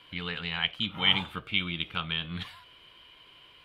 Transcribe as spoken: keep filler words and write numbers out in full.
you lately, and I keep waiting for Pee-wee to come in.